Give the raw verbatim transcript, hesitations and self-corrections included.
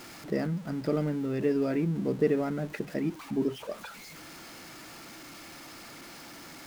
antolamendu ereduari, botere banaketari buruzkoak.